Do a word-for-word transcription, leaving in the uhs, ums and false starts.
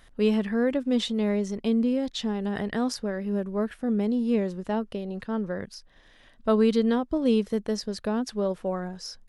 We had heard of missionaries in India, China, and elsewhere who had worked for many years without gaining converts, but we did not believe that this was God's will for us.